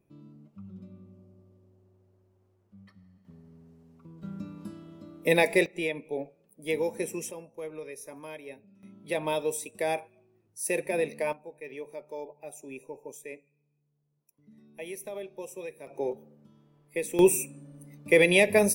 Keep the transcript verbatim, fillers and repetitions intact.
En aquel tiempo llegó Jesús a un pueblo de Samaria llamado Sicar, cerca del campo que dio Jacob a su hijo José. Allí estaba el pozo de Jacob. Jesús, que venía cansado